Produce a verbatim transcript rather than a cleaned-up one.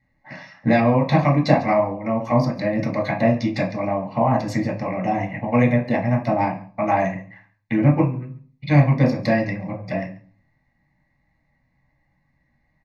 แล้วถ้าเขารู้จักเราแล้วเขาสนใจในตัวประกันได้จริงจากตัวเราเขาอาจจะซื้อจากตัวเราได้ผมก็เลยเน้นอยากให้ทำตลาดออนไลน์หรือถ้าคุณถ้าคุณเป็นสนใจจริงคุณสนใจ